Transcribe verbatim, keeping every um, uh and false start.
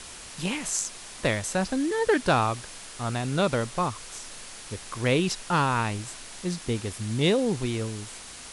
Yes, there sat another dog on another box, with great eyes as big as mill wheels.